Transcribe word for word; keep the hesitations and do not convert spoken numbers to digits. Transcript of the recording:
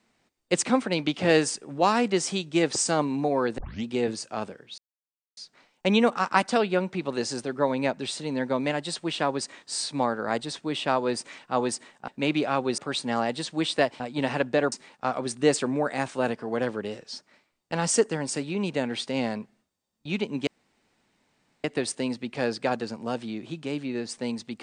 It's comforting because why does he give some more than he gives others? And you know, I, I tell young people this as they're growing up. They're sitting there going, man, I just wish I was smarter. I just wish I was, I was, uh, maybe I was personality. I just wish that, uh, you know, had a better, uh, I was this or more athletic or whatever it is. And I sit there and say, you need to understand, you didn't get, get those things because God doesn't love you. He gave you those things because